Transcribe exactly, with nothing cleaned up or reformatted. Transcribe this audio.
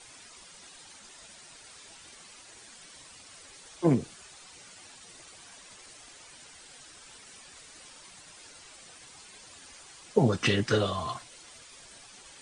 嗯。我觉得哦